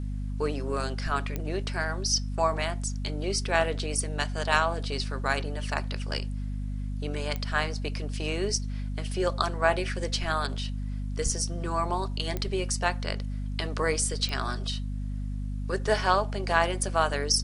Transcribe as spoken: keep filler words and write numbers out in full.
where you will encounter new terms, formats, and new strategies and methodologies for writing effectively. You may at times be confused and feel unready for the challenge. This is normal and to be expected. Embrace the challenge. With the help and guidance of others,